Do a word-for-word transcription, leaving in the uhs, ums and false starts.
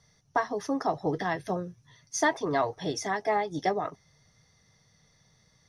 八號風球好大風，沙田牛皮沙街而家橫